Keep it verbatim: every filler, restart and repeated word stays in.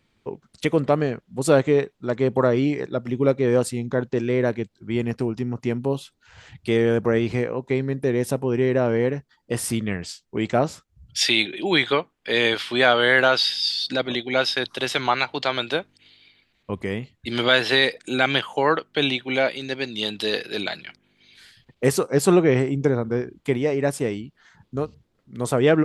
Che, contame, vos sabés que la que por ahí, la película que veo así en cartelera que vi en estos últimos tiempos, que de por ahí dije, ok, me interesa, podría ir a ver, es Sinners. ¿Ubicás? Sí, ubico. Eh, fui a ver as- la película hace tres semanas justamente Ok. y me parece la mejor película independiente del año. Eso, eso es lo que es interesante. Quería ir hacia ahí. No, no sabía